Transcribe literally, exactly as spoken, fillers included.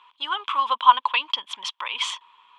You improve upon acquaintance, Miss Brace.